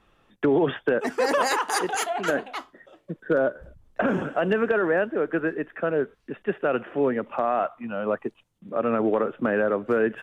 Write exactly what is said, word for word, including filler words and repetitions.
doorstep. it's, you know, it's, uh, I never got around to it because it, it's kind of, it's just started falling apart, you know, like it's, I don't know what it's made out of, but it's